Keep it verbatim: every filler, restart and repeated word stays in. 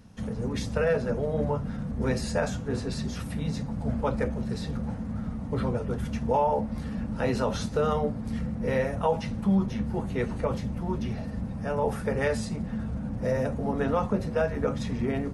Quer dizer, o estresse é uma, o excesso de exercício físico, como pode ter acontecido com o jogador de futebol, a exaustão, é, a altitude. Por quê? Porque a altitude ela oferece é, uma menor quantidade de oxigênio